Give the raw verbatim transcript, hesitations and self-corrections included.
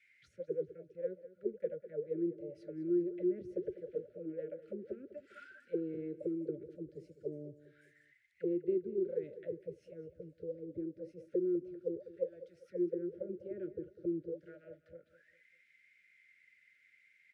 delle frontiere bulgare, che ovviamente sono emerse perché qualcuno le ha raccontate, e quando appunto si può eh, dedurre eh, che sia appunto un impianto sistematico della gestione della frontiera, per conto tra l'altro